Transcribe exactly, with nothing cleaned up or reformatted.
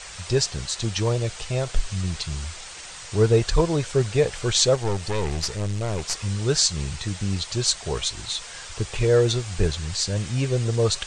distance to join a camp meeting, where they totally forget for several days and nights in listening to these discourses the cares of business and even the most